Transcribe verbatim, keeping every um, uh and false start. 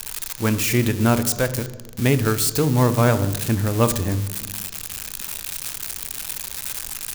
when she did not expect it, made her still more violent in her love to him.